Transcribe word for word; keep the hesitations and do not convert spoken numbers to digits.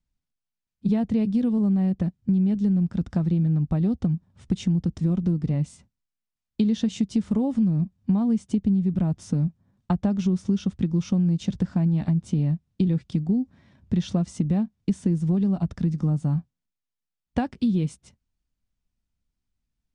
Я отреагировала на это немедленным кратковременным полетом в почему-то твердую грязь. И лишь ощутив ровную, малой степени вибрацию, а также услышав приглушенные чертыхания Антея и легкий гул, пришла в себя и соизволила открыть глаза. Так и есть.